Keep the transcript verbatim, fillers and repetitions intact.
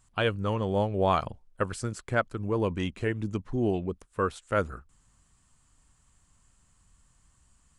I have known a long while, ever since Captain Willoughby came to the pool with the first feather.